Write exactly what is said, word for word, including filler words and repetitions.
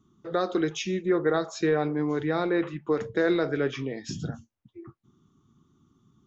Dato l'eccidio grazie al memoriale di Portella della Ginestra.